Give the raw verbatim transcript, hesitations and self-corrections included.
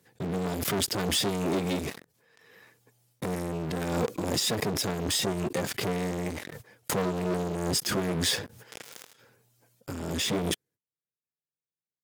It was my first time seeing Iggy, and uh, my second time seeing F K A, formerly known as Twigs. Uh, she was